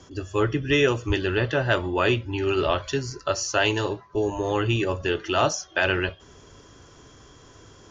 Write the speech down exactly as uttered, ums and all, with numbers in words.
The vertebrae of Milleretta have wide neural arches, a synapomorphy of their class, Pararepta.